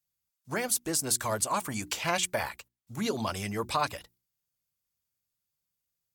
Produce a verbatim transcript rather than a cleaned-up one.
Ramps Business Cards offer you cash back, real money in your pocket.